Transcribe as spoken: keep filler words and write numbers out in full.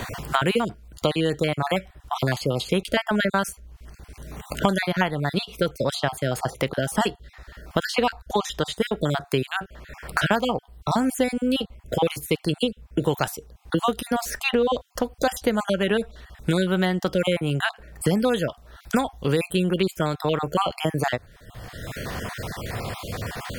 丸よんというテーマでお話をしていきたいと思います。本題に入る前に一つお知らせをさせてください。私が講師として行っている体を安全に効率的に動かす動きのスキルを特化して学べるムーブメントトレーニング全道場のウェイティングリストの登録は現在